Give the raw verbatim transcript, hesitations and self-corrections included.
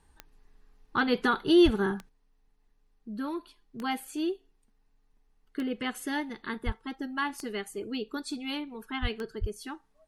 en étant ivre. Donc, voici que les personnes interprètent mal ce verset. Oui, continuez, mon frère, avec votre question.